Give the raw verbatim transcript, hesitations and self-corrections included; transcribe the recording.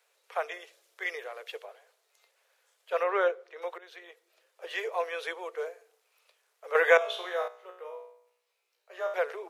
ဖန်တီးပေးနေတာလည်းဖြစ်ပါတယ်ကျွန်တော်တို့ရဲ့ဒီမိုကရေစီအရေးအောင်မြင်စေဖို့အတွက်အမေရိကန်အစိုးရလွှတ်တော်အရပ်ဖက်လူ့